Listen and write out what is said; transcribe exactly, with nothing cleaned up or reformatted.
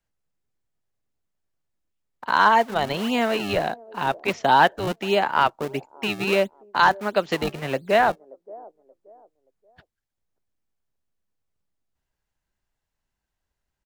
आत्मा नहीं है भैया, आपके साथ होती है, आपको दिखती भी है। आत्मा कब से देखने लग गए आप?